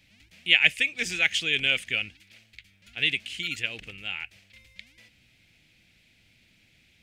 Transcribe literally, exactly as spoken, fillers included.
Yeah, I think this is actually a Nerf gun. I need a key to open that.